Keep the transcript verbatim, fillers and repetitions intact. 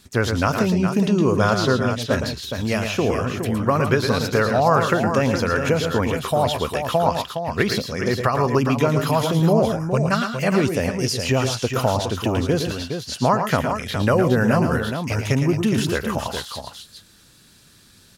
There's, There's nothing you can do about certain expenses. expenses. And yeah, sure, if you run a business, there are certain things that are just going to cost what they cost. And recently, they've probably begun costing more. But not everything is just the cost of doing business. Smart companies know their numbers and can reduce their costs.